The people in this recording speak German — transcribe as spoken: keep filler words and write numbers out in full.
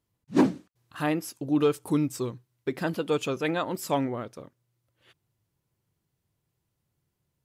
Heinz Rudolf Kunze, bekannter deutscher Sänger und Songwriter.